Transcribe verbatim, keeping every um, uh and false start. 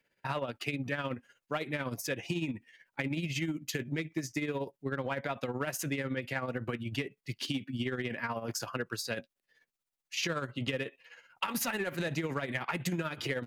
Allah came down right now and said, Heen, I need you to make this deal. We're going to wipe out the rest of the M M A calendar, but you get to keep Yuri and Alex one hundred percent. Sure, you get it. I'm signing up for that deal right now. I do not care.